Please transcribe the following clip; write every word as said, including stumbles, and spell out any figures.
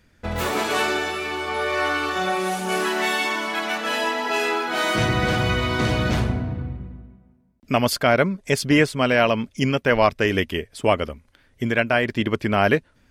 നമസ്കാരം. S B S Malayalam ഇന്നത്തെ വാർത്തയിലേക്ക് സ്വാഗതം. ഇന്ന് രണ്ടായിരത്തി ഇരുപത്തിനാല്